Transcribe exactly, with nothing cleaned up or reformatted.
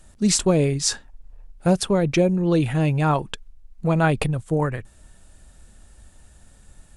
Leastways, that's where I generally hang out when I can afford it.